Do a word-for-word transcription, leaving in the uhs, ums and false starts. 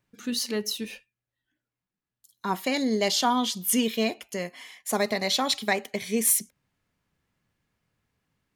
plus là-dessus? En fait, l'échange direct, ça va être un échange qui va être réciproque.